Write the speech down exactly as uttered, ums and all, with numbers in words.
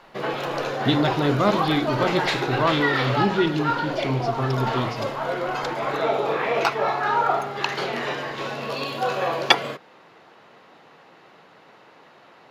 Jednak najbardziej uwagę przykuwają długie linki przymocowane do pleców.